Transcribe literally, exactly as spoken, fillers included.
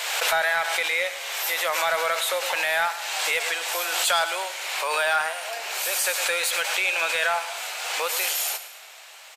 बता रहे हैं आपके लिए, ये जो हमारा वर्कशॉप नया ये बिल्कुल चालू हो गया है। देख सकते हो इसमें टीन वगैरह बहुत ही